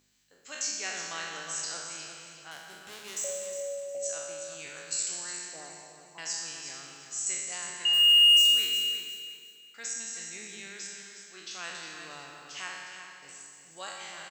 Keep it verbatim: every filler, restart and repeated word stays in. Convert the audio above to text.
put together my list of the uh, the biggest of the year, the story as we um, sit back. Sweet Christmas and New Year's, we try to uh, cap what happened.